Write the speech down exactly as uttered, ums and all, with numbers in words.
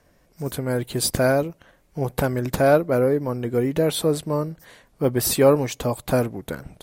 متمرکزتر، محتملتر برای ماندگاری در سازمان و بسیار مشتاقتر بودند.